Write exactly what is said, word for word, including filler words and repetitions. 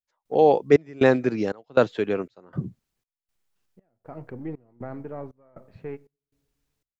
O beni dinlendirir yani. O kadar söylüyorum sana. Kanka bilmiyorum. Ben biraz daha şey